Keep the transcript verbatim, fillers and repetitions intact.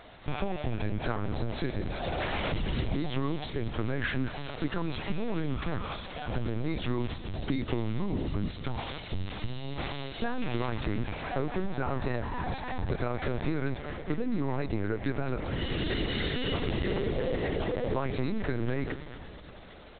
formed in towns and cities. These routes, information becomes more intense, and in these routes, people move and stop. Planned writing opens out areas that are coherent with a new idea of development. Writing can make